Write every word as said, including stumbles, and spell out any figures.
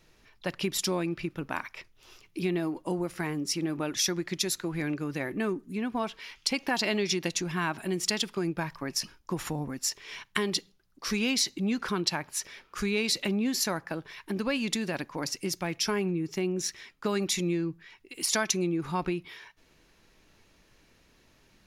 that keeps drawing people back. You know, oh, we're friends, you know, well, sure, we could just go here and go there. No, you know what? Take that energy that you have and instead of going backwards, go forwards and create new contacts, create a new circle. And the way you do that, of course, is by trying new things, going to new, starting a new hobby.